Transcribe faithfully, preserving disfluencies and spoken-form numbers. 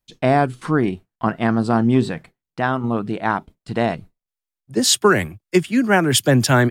ad-free on Amazon Music. Download the app today. This spring, if you'd rather spend time